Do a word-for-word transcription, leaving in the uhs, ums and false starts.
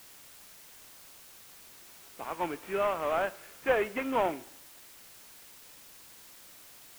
打過咪知咯，係咪？即係英雄